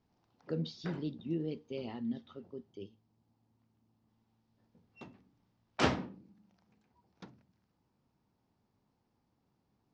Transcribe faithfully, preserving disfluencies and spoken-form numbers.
Comme si les dieux étaient à notre côté.